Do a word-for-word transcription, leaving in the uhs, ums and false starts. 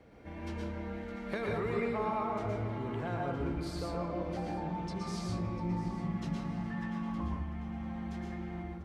Every heart would have a new song to sing.